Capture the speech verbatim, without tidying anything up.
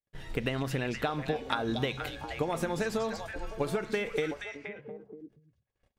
que tenemos en el campo al deck. ¿Cómo hacemos eso? Por suerte el